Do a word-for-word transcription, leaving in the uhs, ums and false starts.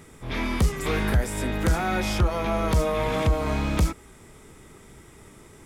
Твой кастинг прошел.